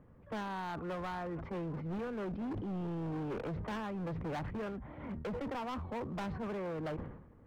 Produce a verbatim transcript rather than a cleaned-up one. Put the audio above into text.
Global Change Biology y esta investigación, este trabajo va sobre la